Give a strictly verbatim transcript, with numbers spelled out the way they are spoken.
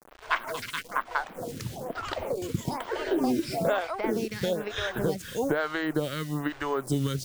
That mean don't ever be doing too much. That mean don't ever be doing too much.